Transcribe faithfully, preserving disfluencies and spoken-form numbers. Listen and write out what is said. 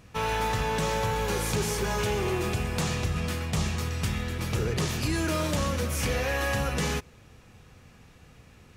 But if you don't wanna tell